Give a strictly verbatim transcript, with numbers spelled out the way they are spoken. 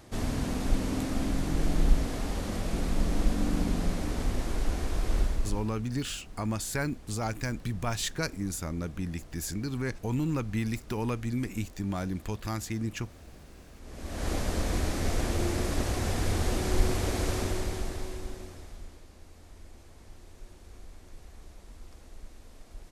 Olabilir ama sen zaten bir başka insanla birliktesindir ve onunla birlikte olabilme ihtimalin, potansiyelin çok